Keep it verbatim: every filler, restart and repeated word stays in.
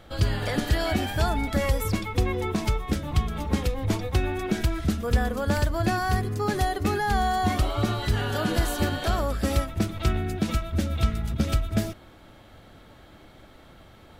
Entre horizontes. Volar, volar, volar, volar, volar. Donde se antoje.